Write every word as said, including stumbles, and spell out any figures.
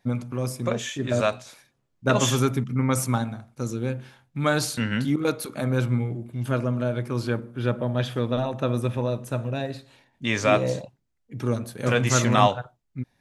Muito próximo Pois, e dá, exato. dá para Eles. fazer tipo numa semana, estás a ver? Mas Uhum. Kyoto é mesmo o que me faz lembrar aquele Ja- Japão mais feudal, estavas a falar de samurais e Exato. é e pronto, é o que me faz Tradicional. lembrar.